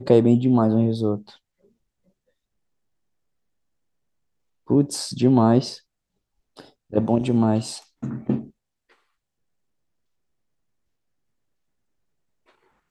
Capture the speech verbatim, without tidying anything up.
Cai bem demais um risoto. Putz, demais. É bom demais.